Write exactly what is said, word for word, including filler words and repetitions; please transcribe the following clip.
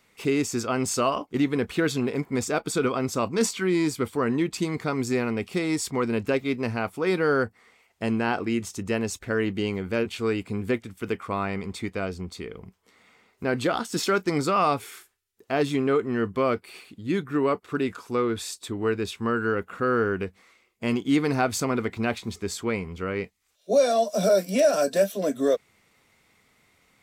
case is unsolved. It even appears in an infamous episode of Unsolved Mysteries before a new team comes in on the case more than a decade and a half later, and that leads to Dennis Perry being eventually convicted for the crime in two thousand two. Now, Joss, to start things off, as you note in your book, you grew up pretty close to where this murder occurred and even have somewhat of a connection to the Swains, right? Well, uh, yeah, I definitely grew up.